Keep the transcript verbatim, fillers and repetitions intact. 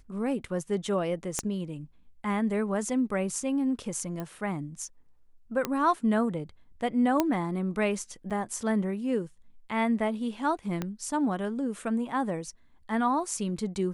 Great was the joy at this meeting, and there was embracing and kissing of friends. But Ralph noted that no man embraced that slender youth, and that he held him somewhat aloof from the others, and all seemed to do